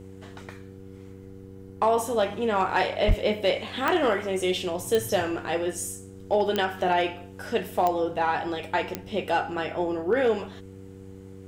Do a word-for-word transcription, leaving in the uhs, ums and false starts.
also, like, you know, I if, if it had an organizational system, I was old enough that I could follow that and, like, I could pick up my own room.